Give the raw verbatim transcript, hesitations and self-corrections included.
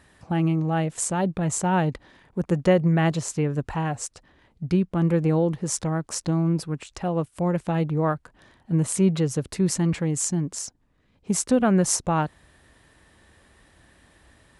clanging life side by side with the dead majesty of the past, deep under the old historic stones which tell of fortified York and the sieges of two centuries since. He stood on this spot,